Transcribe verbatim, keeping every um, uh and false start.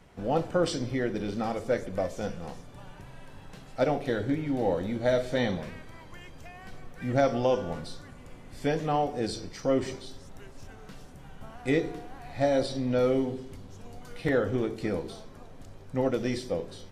One person here that is not affected by fentanyl. I don't care who you are. You have family. You have loved ones. Fentanyl is atrocious. It has no care who it kills, nor do these folks.